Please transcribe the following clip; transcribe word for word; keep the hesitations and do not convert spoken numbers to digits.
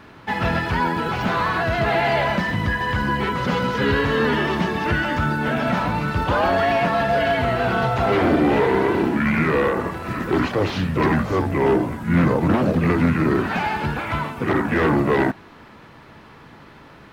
Estás sintonizando la brújula líder. El diálogo.